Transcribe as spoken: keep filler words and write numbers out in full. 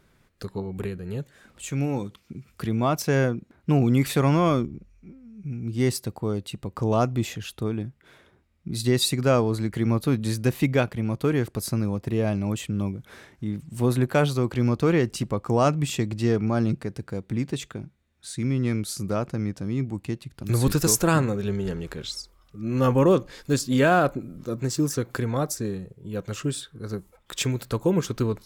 такого бреда, нет? Почему? Кремация, ну, у них все равно есть такое, типа, кладбище, что ли. Здесь всегда возле крематория, здесь дофига крематориев, пацаны, вот реально очень много. И возле каждого крематория, типа, кладбище, где маленькая такая плиточка с именем, с датами, там, и букетик там. Ну, вот это странно для меня, мне кажется. Наоборот, то есть я относился к кремации и отношусь это, к чему-то такому, что ты вот